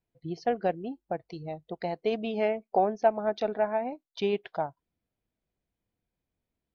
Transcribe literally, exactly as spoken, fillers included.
भीषण गर्मी पड़ती है। तो कहते भी हैं कौन सा माह चल रहा है, जेठ का।